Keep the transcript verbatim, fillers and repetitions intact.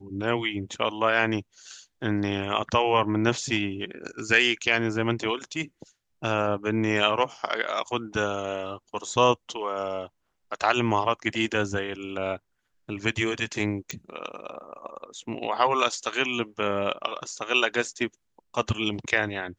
وناوي ان شاء الله يعني اني اطور من نفسي زيك، يعني زي ما انت قلتي. آه باني اروح اخد آه كورسات واتعلم مهارات جديدة زي ال- الفيديو اديتنج. آه اسمه، واحاول استغل ب- استغل اجازتي بقدر الامكان يعني.